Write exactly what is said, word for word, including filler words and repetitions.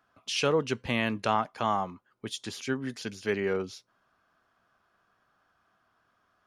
shuttle japan dot com, which distributes its videos.